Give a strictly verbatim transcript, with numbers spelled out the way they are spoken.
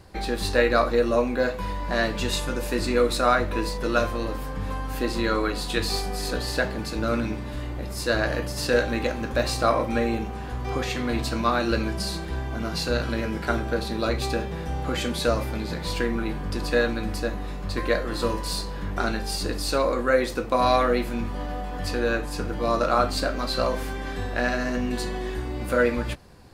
To have stayed out here longer uh, just for the physio side, because the level of physio is just so second to none, and it's, uh, it's certainly getting the best out of me and pushing me to my limits, and I certainly am the kind of person who likes to push himself and is extremely determined to, to get results, and it's, it's sort of raised the bar even to the, to the bar that I'd set myself, and very much